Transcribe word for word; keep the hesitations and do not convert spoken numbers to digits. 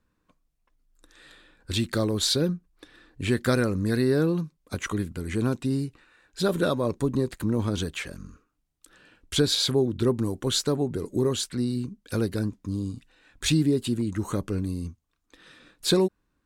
Říkalo se, že Karel Myriel, ačkoliv byl ženatý, zavdával podnět k mnoha řečem. Přes svou drobnou postavu byl urostlý, elegantní, přívětivý, duchaplný. Celou